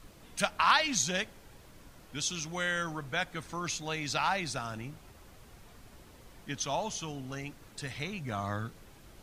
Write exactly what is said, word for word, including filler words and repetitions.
to Isaac. This is where Rebekah first lays eyes on him. It's also linked to Hagar